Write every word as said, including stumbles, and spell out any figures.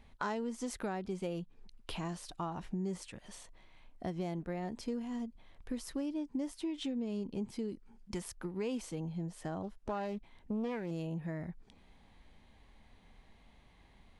I was described as a cast-off mistress of Van Brandt, who had persuaded Mister Germain into disgracing himself by marrying her.